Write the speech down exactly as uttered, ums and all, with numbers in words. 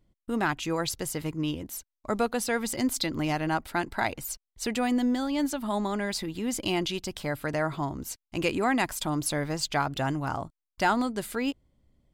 who match your specific needs or book a service instantly at an upfront price. So join the millions of homeowners who use Angie to care for their homes and get your next home service job done well. Download the free